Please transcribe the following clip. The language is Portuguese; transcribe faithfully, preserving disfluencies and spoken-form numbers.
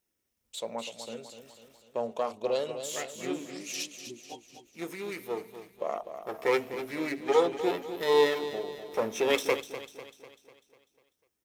São mais recentes. Pá, um carro grande. Eu vi o Evoque. Ok, eu vi o Evoque. Pronto, eu gosto